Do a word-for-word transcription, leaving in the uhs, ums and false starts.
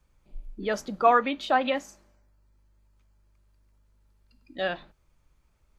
Just garbage, I guess. Ugh.